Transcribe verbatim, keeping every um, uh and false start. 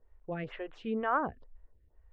Why should she not?